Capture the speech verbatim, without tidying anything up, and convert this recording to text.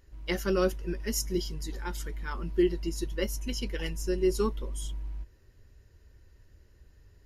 Er verläuft im östlichen Südafrika und bildet die südwestliche Grenze Lesothos.